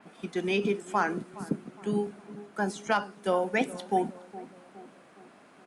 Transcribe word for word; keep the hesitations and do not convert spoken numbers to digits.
he donated funds to construct the Westport